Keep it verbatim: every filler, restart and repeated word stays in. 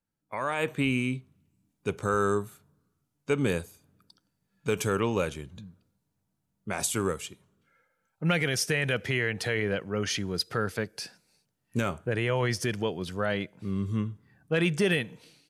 R I P the perv, the myth, the turtle legend, Master Roshi. I'm not going to stand up here and tell you that Roshi was perfect. No. That he always did what was right. Mm-hmm. That he didn't